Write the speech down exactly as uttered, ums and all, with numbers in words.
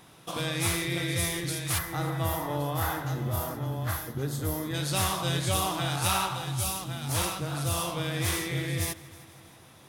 الله اکبر به سوی زادگاه حق مرتضی